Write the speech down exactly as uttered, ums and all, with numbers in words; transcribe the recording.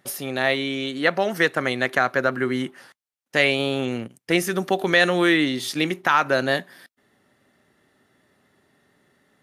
assim, né? E, e é bom ver também, né, que a P W I tem, tem sido um pouco menos limitada, né?